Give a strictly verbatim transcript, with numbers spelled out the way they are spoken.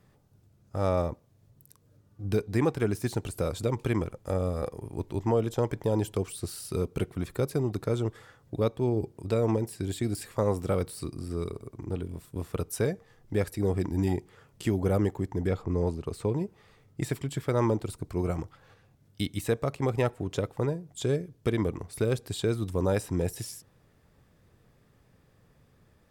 А, да, да имат реалистична представа. Ще дам пример. А, от, от моя личен опит няма нищо общо с а, преквалификация, но да кажем, когато в даден момент си реших да си хвана здравето за, за, нали, в, в ръце, бях стигнал едни килограми, които не бяха много здравословни и се включих в една менторска програма. И, и все пак имах някакво очакване, че примерно следващите шест до дванайсет месеца